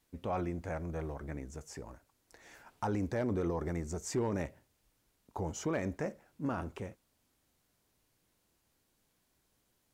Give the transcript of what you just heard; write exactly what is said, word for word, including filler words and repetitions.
all'interno dell'organizzazione. All'interno dell'organizzazione consulente, ma anche